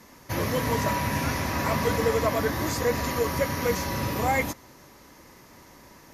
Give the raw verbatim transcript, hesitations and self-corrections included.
I'm going to leave it about the crucial to take place right